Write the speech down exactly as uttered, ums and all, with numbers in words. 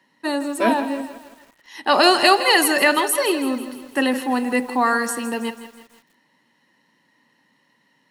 Mesmo, sabe? É? Eu, eu, eu mesmo, eu não sei o telefone decor, assim, da minha...